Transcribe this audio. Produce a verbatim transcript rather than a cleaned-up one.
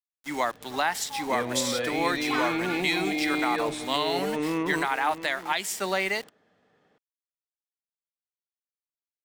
You are blessed, you are restored, you are renewed, you're not alone, you're not out there isolated.